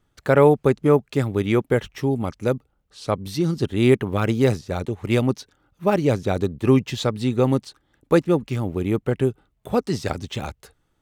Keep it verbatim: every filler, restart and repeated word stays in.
کرو پٔتمیو کینٛہہ ؤرۍیَو پٮ۪ٹھ چھُ مطلب سبزی ہٕنٛز ریٹ واریاہ زیادٕ ہُریمٕژ واریاہ زیادٕ درٛوٚجۍ چھِ سبزی گٔمٕژ پٔتمیو کینٛہہ ؤرۍیَو پٮ۪ٹھ کھۄتہٕ زیادٕ چھِ اتھ۔